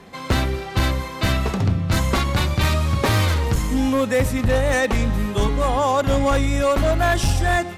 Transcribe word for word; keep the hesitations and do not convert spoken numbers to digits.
No desiderio indolore voglio non nascere